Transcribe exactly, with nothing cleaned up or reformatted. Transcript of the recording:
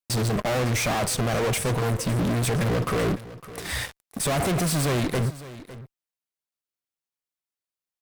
and all of your shots, no matter which focal length you use, are going to look great. So I think this is a, a